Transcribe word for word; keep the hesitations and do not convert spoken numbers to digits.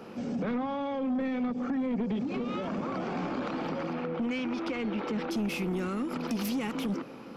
Then all men are created equal. Né Michael Luther King junior, il vit à Atlanta.